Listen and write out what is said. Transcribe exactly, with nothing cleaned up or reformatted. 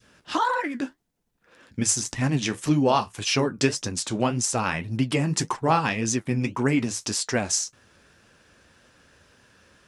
Hide! Missus Tanager flew off a short distance to one side and began to cry as if in the greatest distress.